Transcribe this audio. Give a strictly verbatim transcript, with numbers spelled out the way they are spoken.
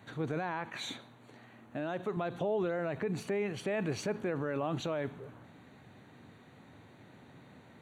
with an axe, and I put my pole there, and I couldn't stay, stand to sit there very long, so I